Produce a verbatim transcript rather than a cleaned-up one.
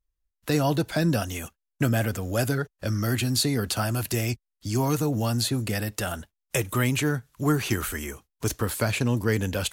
They all depend on you. No matter the weather, emergency, or time of day, you're the ones who get it done. At Grainger, we're here for you with professional-grade industrial